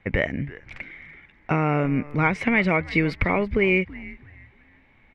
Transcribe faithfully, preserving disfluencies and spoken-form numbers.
been. Um, last time I talked to you was probably